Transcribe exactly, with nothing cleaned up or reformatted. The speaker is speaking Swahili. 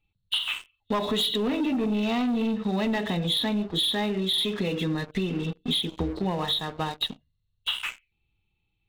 Wakristo wengi duniani huenda kanisani kusali siku ya Jumapili isipokuwa wa Sabato.